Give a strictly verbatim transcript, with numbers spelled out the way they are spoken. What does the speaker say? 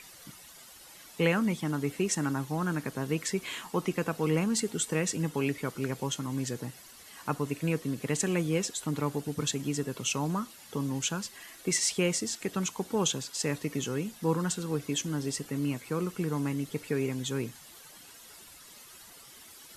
Πλέον έχει αναδυθεί σε έναν αγώνα να καταδείξει ότι η καταπολέμηση του στρες είναι πολύ πιο απλή από όσο νομίζετε. Αποδεικνύει ότι μικρές αλλαγές στον τρόπο που προσεγγίζετε το σώμα, το νου σας, τις σχέσεις και τον σκοπό σας σε αυτή τη ζωή μπορούν να σας βοηθήσουν να ζήσετε μια πιο ολοκληρωμένη και πιο ήρεμη ζωή.